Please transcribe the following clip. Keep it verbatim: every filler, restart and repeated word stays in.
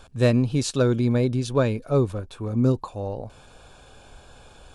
Then he slowly made his way over to a milk hall.